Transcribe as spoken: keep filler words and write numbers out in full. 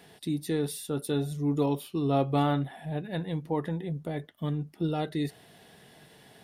Teachers such as Rudolf Laban had an important impact on Pilates.